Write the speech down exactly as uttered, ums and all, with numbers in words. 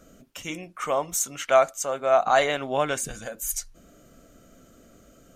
King Crimson-Schlagzeuger Ian Wallace ersetzt.